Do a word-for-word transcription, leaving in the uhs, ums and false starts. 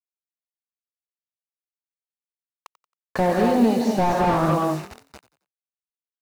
Карина и Саван.